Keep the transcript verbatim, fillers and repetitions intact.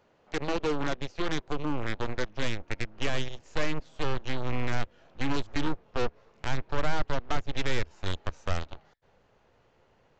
in modo una visione comune, convergente, che dia il senso di, un, di uno sviluppo ancorato a basi diverse del passato.